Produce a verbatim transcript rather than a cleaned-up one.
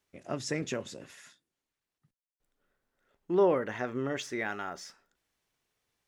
of Saint Joseph. Lord, have mercy on us.